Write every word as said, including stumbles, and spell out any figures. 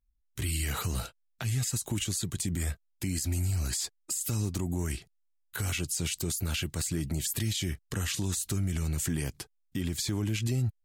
«Приехала, а я соскучился по тебе. Ты изменилась, стала другой. Кажется, что с нашей последней встречи прошло сто миллионов лет. Или всего лишь день?»